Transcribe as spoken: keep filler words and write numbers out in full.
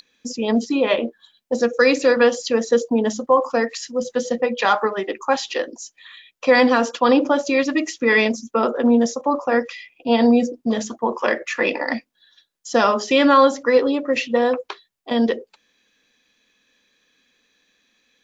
C M C A is a free service to assist municipal clerks with specific job-related questions. Karen has twenty plus years of experience as both a municipal clerk and municipal clerk trainer. So C M L is greatly appreciative and